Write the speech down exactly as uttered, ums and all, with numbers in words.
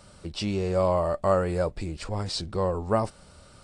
G A R R A L P H Y, Cigar Ralph.